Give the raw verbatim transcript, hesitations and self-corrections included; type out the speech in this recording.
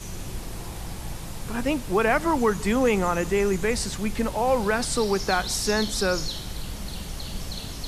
But I think whatever we're doing on a daily basis, we can all wrestle with that sense of,